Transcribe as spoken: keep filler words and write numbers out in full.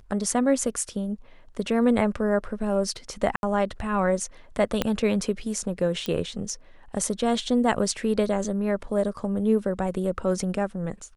On December sixteenth, the German emperor proposed to the Allied powers that they enter into peace negotiations, a suggestion that was treated as a mere political maneuver by the opposing governments.